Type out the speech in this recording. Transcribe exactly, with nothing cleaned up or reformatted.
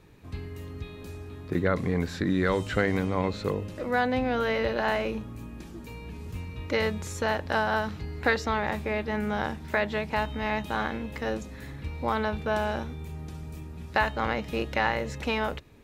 They got me in the C E O training also. Running related, I did set a personal record in the Frederick Half Marathon because one of the Back on My Feet guys came up to